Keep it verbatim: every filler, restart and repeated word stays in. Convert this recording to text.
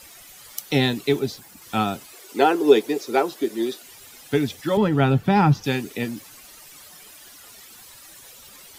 and it was uh, non-malignant, so that was good news. But it was growing rather fast, and, and